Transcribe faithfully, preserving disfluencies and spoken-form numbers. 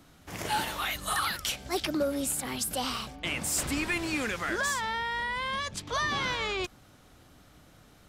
How do I look? Like a movie star's dad. And Steven Universe. Let's play!